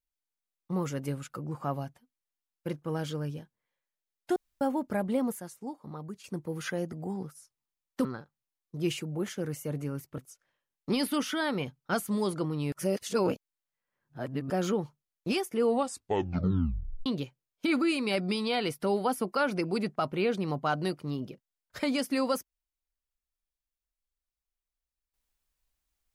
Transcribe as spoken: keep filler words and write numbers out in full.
«Может, девушка глуховата», — предположила я. «Тот, у кого проблемы со слухом, обычно повышает голос». Она еще больше рассердилась Прц. «Не с ушами, а с мозгом у нее. А докажу, если у вас книги, и вы ими обменялись, то у вас у каждой будет по-прежнему по одной книге. А если у вас